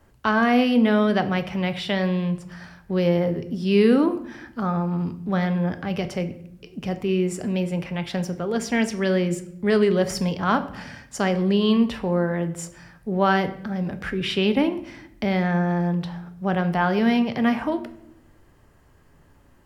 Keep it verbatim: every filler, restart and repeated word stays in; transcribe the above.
I know that my connections with you, um, when I get to get these amazing connections with the listeners, really, really lifts me up. So I lean towards what I'm appreciating and what I'm valuing. And I hope